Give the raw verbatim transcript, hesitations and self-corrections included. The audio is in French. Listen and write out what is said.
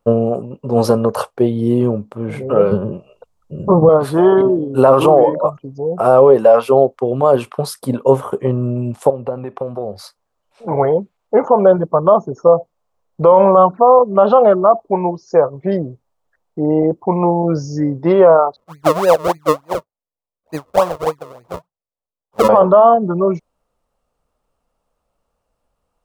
on- dans un autre pays, on peut, Ouais. euh, Faut voyager et l'argent, évoluer, comme tu dis. ah ouais, l'argent, pour moi, je pense qu'il offre une forme d'indépendance. Oui. Une forme d'indépendance, c'est ça. Donc, l'enfant, l'argent est là pour nous servir et pour nous aider à subvenir à nos besoins. C'est ça le rôle de l'argent. Ouais. Cependant, de nos